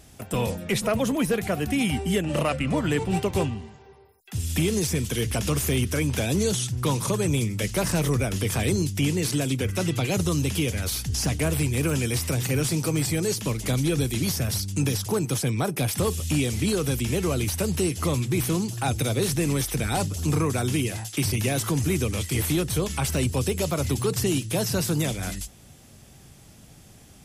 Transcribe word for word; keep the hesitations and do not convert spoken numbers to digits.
Estamos muy cerca de ti y en rapimueble punto com. ¿Tienes entre catorce y treinta años? Con Jovenin de Caja Rural de Jaén tienes la libertad de pagar donde quieras, sacar dinero en el extranjero sin comisiones por cambio de divisas, descuentos en marcas top y envío de dinero al instante con Bizum a través de nuestra app Rural Vía. Y si ya has cumplido los dieciocho, hasta hipoteca para tu coche y casa soñada.